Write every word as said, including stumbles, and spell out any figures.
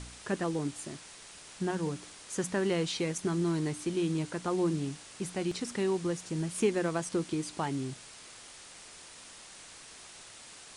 Каталонцы. Народ, составляющий основное население Каталонии, исторической области на северо-востоке Испании.